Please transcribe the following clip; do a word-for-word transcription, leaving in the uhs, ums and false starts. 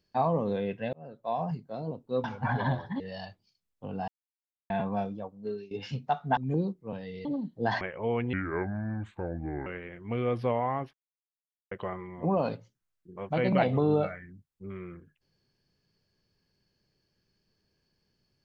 áo rồi nếu là có thì có là cơm rồi đó, rồi, rồi là vào dòng người tấp đắp nước rồi là Mày ô nhiễm xong rồi mưa gió rồi còn đúng rồi, nó mấy gây cái ngày bệnh mưa này. Ừ.